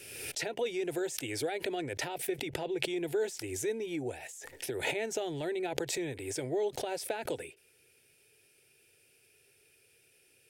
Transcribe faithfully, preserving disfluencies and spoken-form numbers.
Temple University is ranked among the top fifty public universities in the U S through hands-on learning opportunities and world-class faculty.